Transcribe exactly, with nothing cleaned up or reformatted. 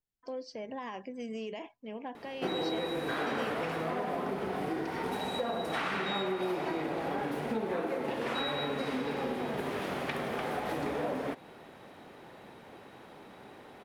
tôi sẽ là cái gì gì đấy, nếu là cây tôi sẽ là cái gì gì đấy.